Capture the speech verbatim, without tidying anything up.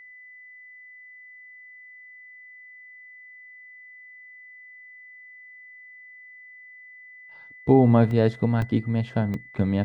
Pô, uma viagem que eu marquei com, minhas fami com a minha